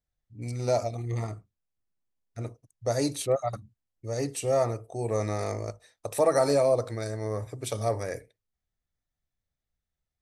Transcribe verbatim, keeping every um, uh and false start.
لا انا ما انا بعيد شويه عن بعيد شويه عن الكوره. انا اتفرج عليها اه، لكن ما ما بحبش العبها يعني.